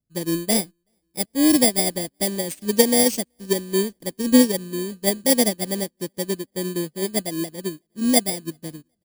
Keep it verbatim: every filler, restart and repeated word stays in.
ದಿಂದ ಅಪೂರ್ವವಾದ ತನ್ನ ಸೃಜನಾ ಶಕ್ತಿಯನ್ನು ಪ್ರತಿಭೆಯನ್ನು ದೊಡ್ಡವರ ಗಮನಕ್ಕೆ ತೆಗೆದುಕೊಂಡು ಹೋಗಬಲ್ಲವರು ಇಲ್ಲದಾಗಿದ್ದರು.